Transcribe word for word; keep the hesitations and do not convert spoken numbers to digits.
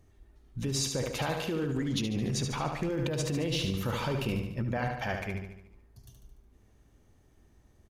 This spectacular region is a popular destination for hiking and backpacking.